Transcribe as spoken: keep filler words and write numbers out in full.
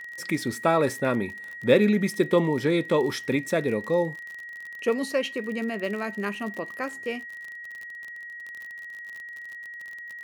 sú stále s nami. Verili by ste tomu, že je to už tridsať rokov? Čomu sa ešte budeme venovať v našom podcaste?